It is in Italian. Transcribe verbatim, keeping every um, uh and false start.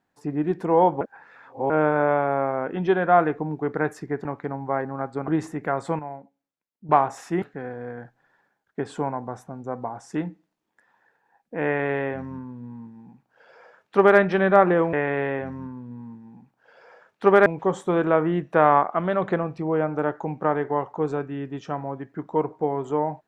di ritrovo. o, eh, in generale comunque i prezzi che, che non vai in una zona turistica sono bassi, che, che sono abbastanza bassi. Ehm, troverai in generale un, ehm, troverai un costo della vita, a meno che non ti vuoi andare a comprare qualcosa di, diciamo, di più corposo,